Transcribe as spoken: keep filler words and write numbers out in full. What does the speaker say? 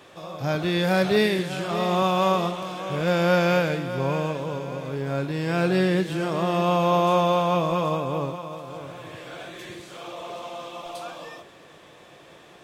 علی علی جان ای وای علی علی جان